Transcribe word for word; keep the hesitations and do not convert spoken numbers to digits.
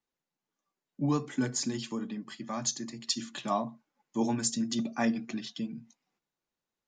Urplötzlich wurde dem Privatdetektiv klar, worum es dem Dieb eigentlich ging.